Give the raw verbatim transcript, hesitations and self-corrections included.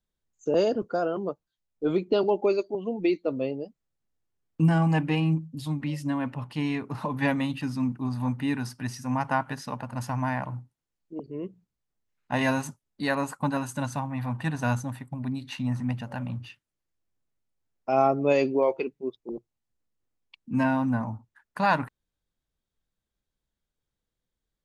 Sério, caramba. Eu vi que tem alguma coisa com zumbi também, né? Não, não é bem zumbis, não. É porque, obviamente, os, zum- os vampiros precisam matar a pessoa para transformar ela. Uhum. Aí elas, e elas, quando elas se transformam em vampiros, elas não ficam bonitinhas imediatamente. Ah, não é igual ao Crepúsculo. Não, não. Claro